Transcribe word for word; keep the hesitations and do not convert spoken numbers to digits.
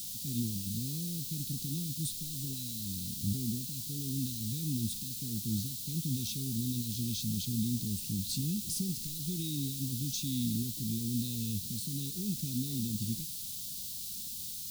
perioadă, pentru că noi am pus fază la Golgota, acolo unde avem un spațiu autorizat pentru deșeuri nemenajere și deșeuri din construcție. Sunt cazuri, am văzut și locurile unde persoane încă neidentificate